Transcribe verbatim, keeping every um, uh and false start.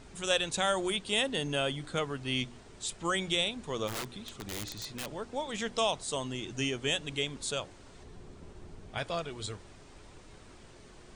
For that entire weekend, and uh, you covered the spring game for the Hokies for the A C C Network. What was your thoughts on the, the event and the game itself? I thought it was a